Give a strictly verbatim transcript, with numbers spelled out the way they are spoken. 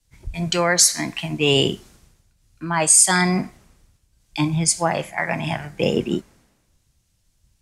endorsement can be, my son and his wife are going to have a baby.